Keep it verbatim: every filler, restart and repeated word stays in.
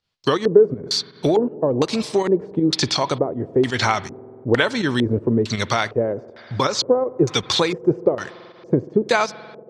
grow your business, or are looking for an excuse to talk about your favorite hobby. Whatever your reason for making a podcast, Buzzsprout is the place to start. Since two thousand